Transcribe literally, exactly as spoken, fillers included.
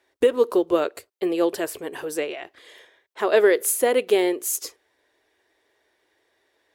biblical book in the Old Testament, Hosea. However, it's set against